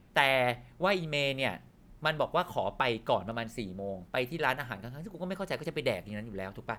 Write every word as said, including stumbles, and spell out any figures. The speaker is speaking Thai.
แต่ว่าอีเมย์เนี่ยมันบอกว่าขอไปก่อนประมาณสี่โมงไปที่ร้านอาหารครั้งๆที่กูก็ไม่เข้าใจก็จะไปแดกอย่างนั้นอยู่แล้วถูกปะ